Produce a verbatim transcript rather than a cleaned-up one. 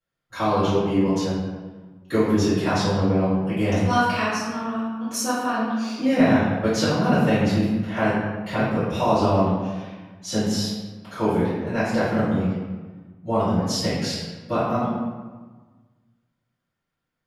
college will be able to go visit Castle Nobel again. Love Castle Nobel. It's so fun. Yeah, but so a lot of things we've had kind of put a pause on since COVID, and that's definitely one of them. It stinks. But um